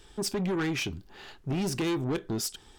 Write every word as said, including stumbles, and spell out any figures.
Transfiguration. These gave witness